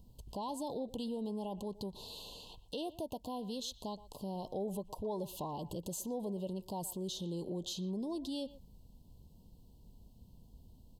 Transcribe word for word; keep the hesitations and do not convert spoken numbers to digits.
отказа о приеме на работу. Это такая вещь, как overqualified. Это слово наверняка слышали очень многие.